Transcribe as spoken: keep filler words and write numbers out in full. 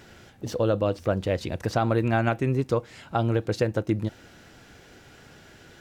It's all about franchising. At kasama rin nga natin dito ang representative niya.